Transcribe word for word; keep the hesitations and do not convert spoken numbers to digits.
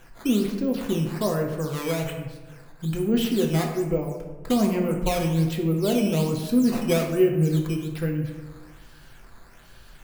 who was still feeling sorry for her rashness, and to wish she had not rebelled, telling him at parting that she would let him know as soon as he got readmitted to the training school.